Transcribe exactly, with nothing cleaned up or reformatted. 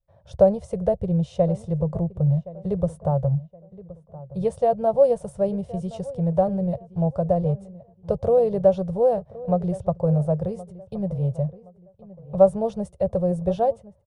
что они всегда перемещались либо группами, либо стадом. Если одного я со своими физическими данными мог одолеть, то трое или даже двое могли спокойно загрызть и медведя. Возможность этого избежать